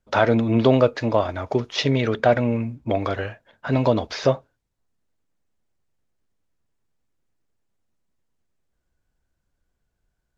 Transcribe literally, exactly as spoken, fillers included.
다른 운동 같은 거 안 하고 취미로 다른 뭔가를 하는 건 없어?